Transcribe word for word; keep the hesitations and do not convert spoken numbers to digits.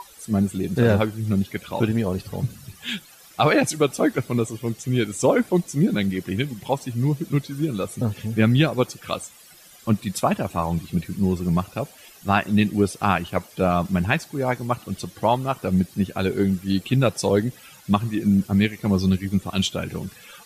meines Lebens. Ja. Da habe ich mich noch nicht getraut. Würde ich mich auch nicht trauen. Aber er ist überzeugt davon, dass es funktioniert. Es soll funktionieren angeblich. Ne? Du brauchst dich nur hypnotisieren lassen. Okay. Wäre mir aber zu krass. Und die zweite Erfahrung, die ich mit Hypnose gemacht habe, war in den U S A. Ich habe da mein Highschool-Jahr gemacht und zur Prom-Nacht, damit nicht alle irgendwie Kinder zeugen, machen die in Amerika mal so eine Riesenveranstaltung.